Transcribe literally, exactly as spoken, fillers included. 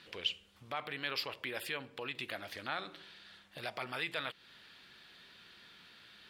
Pues va primero su aspiración política nacional, en la palmadita en la...